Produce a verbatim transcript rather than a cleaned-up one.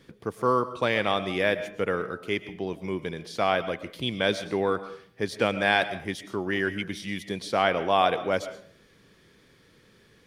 prefer playing on the edge, but are, are capable of moving inside. Like Akeem Mesidor has done that in his career. He was used inside a lot at West